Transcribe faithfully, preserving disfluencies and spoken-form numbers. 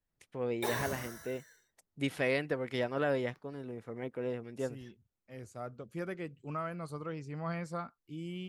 Tipo, veías a la gente diferente porque ya no la veías con el uniforme del colegio, ¿me entiendes? Sí, exacto. Fíjate que una vez nosotros hicimos esa